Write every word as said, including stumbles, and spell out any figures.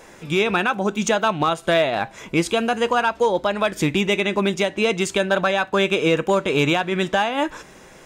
Game है ना बहुत ही ज्यादा मस्त है। इसके अंदर देखो यार आपको ओपन वर्ल्ड सिटी देखने को मिल जाती है, जिसके अंदर भाई आपको एक एयरपोर्ट एरिया भी मिलता है।